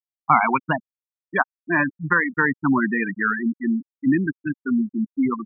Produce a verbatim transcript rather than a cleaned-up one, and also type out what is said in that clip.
All right, what's that? Yeah, man, it's a very, very similar data here. In, in, in, in the systems and field of